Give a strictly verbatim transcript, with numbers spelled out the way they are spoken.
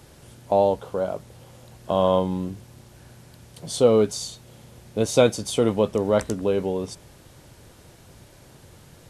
all crap. Um, so it's, in a sense, it's sort of what the record label is